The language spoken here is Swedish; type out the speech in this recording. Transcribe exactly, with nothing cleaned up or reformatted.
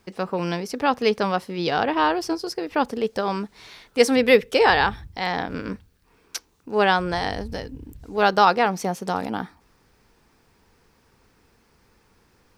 situationen. Vi ska prata lite om varför vi gör det här och sen så ska vi prata lite om det som vi brukar göra. Um, våran, uh, våra dagar, de senaste dagarna.